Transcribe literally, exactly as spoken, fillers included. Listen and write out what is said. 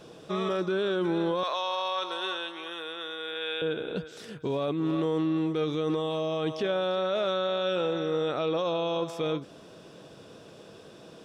محمد وآله وامنن بغناك على